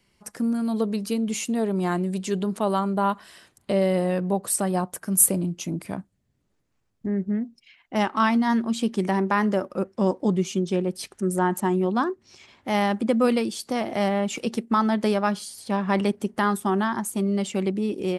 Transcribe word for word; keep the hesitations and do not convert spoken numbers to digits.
yatkınlığın olabileceğini düşünüyorum yani vücudun falan da e, boksa yatkın senin çünkü. Hı hı. E, aynen o şekilde. Hani ben de o, o, o düşünceyle çıktım zaten yola. E, bir de böyle işte e, şu ekipmanları da yavaşça hallettikten sonra seninle şöyle bir